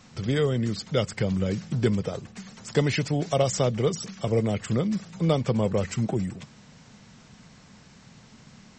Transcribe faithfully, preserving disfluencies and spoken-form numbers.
ቪኦኤ ኒውስ ዶት ኮም ላይ ይደመጣል። እስከ ምሽቱ አራት ሰዓት ድረስ አብረናችሁ ነን። እናንተም አብራችሁን ቆዩ።